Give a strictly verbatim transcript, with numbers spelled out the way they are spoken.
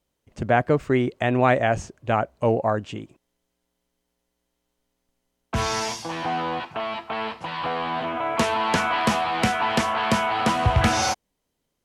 tobacco free N Y S dot org.